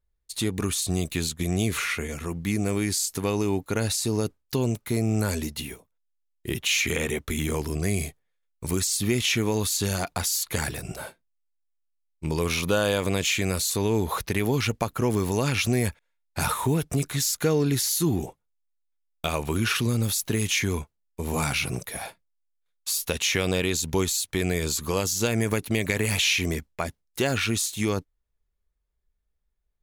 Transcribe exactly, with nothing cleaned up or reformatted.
Те брусники сгнившие, рубиновые стволы украсила тонкой наледью, и череп ее луны высвечивался оскаленно. Блуждая в ночи на слух, тревожа покровы влажные, охотник искал лесу, а вышла навстречу важенка. С точенной резьбой спины, с глазами во тьме горящими, под тяжестью от